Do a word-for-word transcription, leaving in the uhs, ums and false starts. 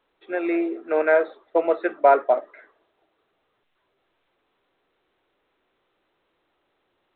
originally known as Somerset Ballpark.